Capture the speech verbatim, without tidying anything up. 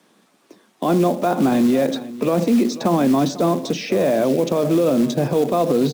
I'm not Batman yet, but I think it's time I start to share what I've learned to help others